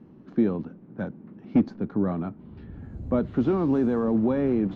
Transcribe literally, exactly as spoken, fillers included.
field that heats the corona. But presumably there are waves